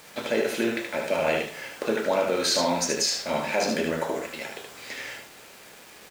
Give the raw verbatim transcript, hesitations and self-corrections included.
I play the flute. I thought I'd put one of those songs that um, hasn't been recorded yet.